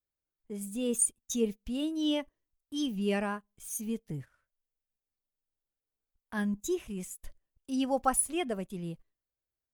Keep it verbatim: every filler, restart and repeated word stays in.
Здесь терпение и вера святых. Антихрист и его последователи